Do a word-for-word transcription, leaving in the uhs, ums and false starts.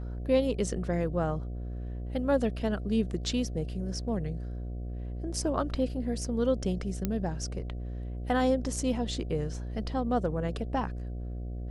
Granny isn't very well, and Mother cannot leave the cheese-making this morning, and so I'm taking her some little dainties in my basket, and I am to see how she is and tell Mother when I get back.